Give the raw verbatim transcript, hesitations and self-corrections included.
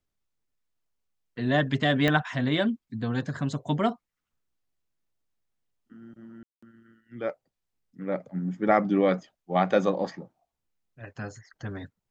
اللاعب بتاعي بيلعب حاليا في الدوريات الخمسة الكبرى. مم، لا. لا مش بيلعب دلوقتي واعتزل اصلا. اعتزل، تمام.